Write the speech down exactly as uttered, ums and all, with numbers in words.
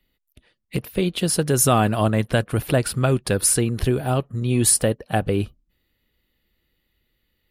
It features a design on it that reflects motifs seen throughout Newstead Abbey.